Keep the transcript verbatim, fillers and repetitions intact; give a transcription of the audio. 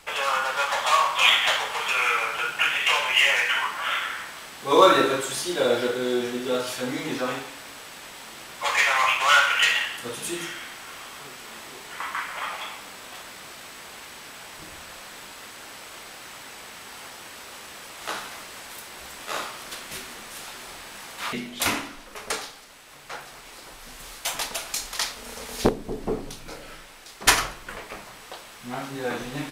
Ouais, ouais, il n'y a pas de souci, là, je, euh, je vais dire à Tiffany et j'arrive. Ok, ça marche, ouais, à tout de suite. À tout de suite. Ouais, il est génial.